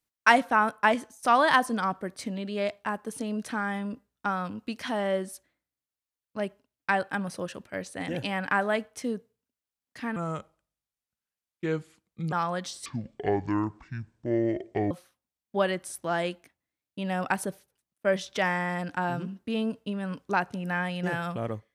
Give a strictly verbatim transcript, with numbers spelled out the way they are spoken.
I found I saw it as an opportunity at the same time, um, because like I, I'm a social person, yeah. and I like to kind of uh, give knowledge to other people of what it's like, you know, as a first gen, um, mm-hmm. being even Latina, you know. Yeah, claro.